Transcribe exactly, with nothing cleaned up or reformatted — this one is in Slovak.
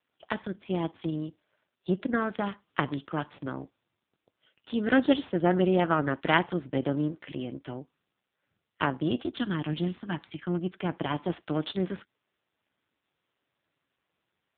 v asociácii hypnóza a výklad snov. Kým Roger sa zameriaval na prácu s vedomím klientov. A viete, čo má Rogersová psychologická práca spoločné so